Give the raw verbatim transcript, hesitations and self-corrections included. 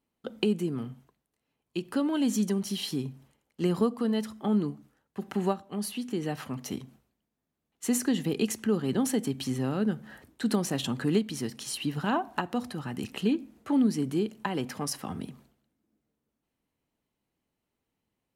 et démons. Et comment les identifier, les reconnaître en nous pour pouvoir ensuite les affronter? C'est ce que je vais explorer dans cet épisode, tout en sachant que l'épisode qui suivra apportera des clés pour nous aider à les transformer.